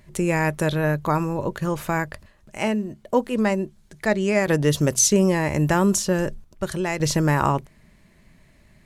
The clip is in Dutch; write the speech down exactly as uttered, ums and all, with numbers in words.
Theater uh, kwamen we ook heel vaak. En ook in mijn carrière, dus met zingen en dansen, begeleiden ze mij al.